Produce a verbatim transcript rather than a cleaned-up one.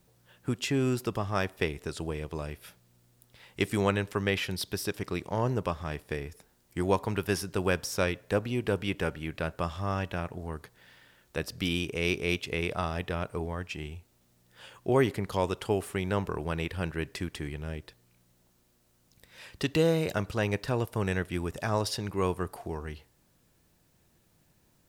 who choose the Baha'i Faith as a way of life. If you want information specifically on the Baha'i Faith, you're welcome to visit the website w w w dot baha'i dot org. That's B A H A I dot O R G. Or you can call the toll-free number one eight hundred two two unite. Today, I'm playing a telephone interview with Alison Grover Quarry.